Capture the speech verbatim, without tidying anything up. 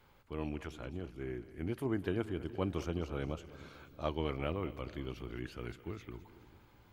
Fueron muchos años. De, en estos veinte años, fíjate cuántos años además ha gobernado el Partido Socialista después, loco.